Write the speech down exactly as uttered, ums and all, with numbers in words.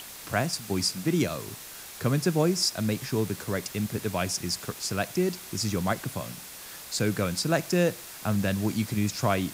Press voice and video. Come into voice and make sure the correct input device is selected. This is your microphone. So go and select it, and then what you can do is try